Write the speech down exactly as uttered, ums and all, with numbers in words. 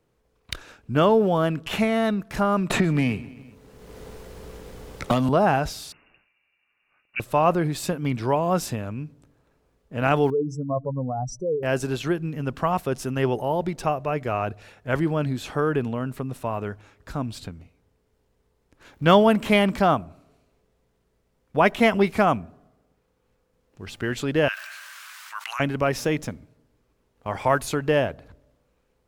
No one can come to me unless the Father who sent me draws him, and I will raise him up on the last day. As it is written in the prophets, and they will all be taught by God. Everyone who's heard and learned from the Father comes to me. No one can come. Why can't we come? We're spiritually dead. We're blinded by Satan. Our hearts are dead.